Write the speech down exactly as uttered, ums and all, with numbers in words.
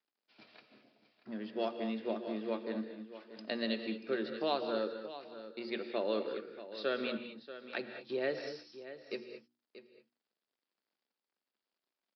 You know, he's walking, he's walking, he's walking, and then if you put his claws up, he's gonna fall over. So I mean, I guess if